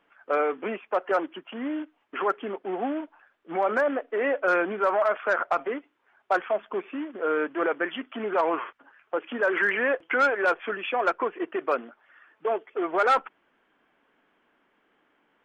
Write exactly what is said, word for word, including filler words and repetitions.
euh, Brice Paterne Kitty, Joachim Ourou, moi-même et euh, nous avons un frère abbé, Alphonse Cossi, euh, de la Belgique, qui nous a rejoints parce qu'il a jugé que la solution, la cause était bonne. Donc euh, voilà.